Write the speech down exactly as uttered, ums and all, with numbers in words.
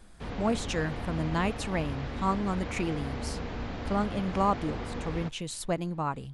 Moisture from the night's rain hung on the tree leaves, clung in globules to Wrench's sweating body.